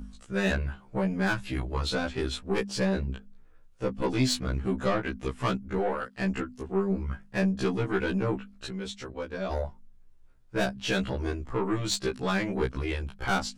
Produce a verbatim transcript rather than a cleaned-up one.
Then, when Matthew was at his wit's end, the policeman who guarded the front door entered the room and delivered a note to Mister Waddell. That gentleman perused it languidly and passed